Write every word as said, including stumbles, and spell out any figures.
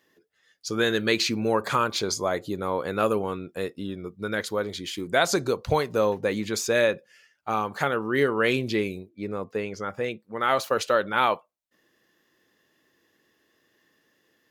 So then it makes you more conscious, like, you know, another one, you know, the next weddings you shoot. That's a good point, though, that you just said, um, kind of rearranging, you know, things. And I think when I was first starting out,